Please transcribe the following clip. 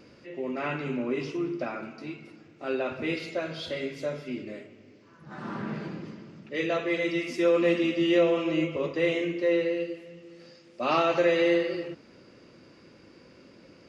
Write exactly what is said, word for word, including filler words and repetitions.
con animo esultanti alla festa senza fine. Amen. E la benedizione di Dio Onnipotente, Padre,